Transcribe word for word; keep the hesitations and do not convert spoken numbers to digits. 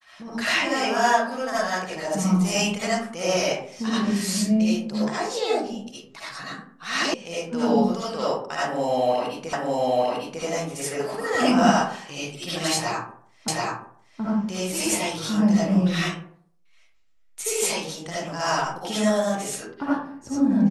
もう海外はコロナになってから全然行ってなくて、あ、えっと、アジアに行ったかな。はい。えっと、ほとんど、あの、行って、あの、行ってないんですけど、国内は、えー行きました。また。で、つい最近行ったの、はい。つい最近行ったのが沖縄なんです。